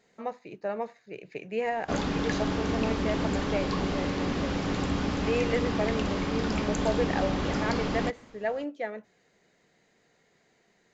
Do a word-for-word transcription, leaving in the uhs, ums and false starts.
طالما في طالما في في إيديها أو في إيد الشخص مثلًا إن هو يساعدها ماديًا ليه لازم فعلًا يكون في مقابل أو هاعمل ده بس لو أنتِ عملتِ